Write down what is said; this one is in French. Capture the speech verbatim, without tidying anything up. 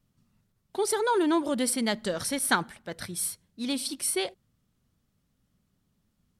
Concernant le nombre de sénateurs, c'est simple, Patrice. Il est fixé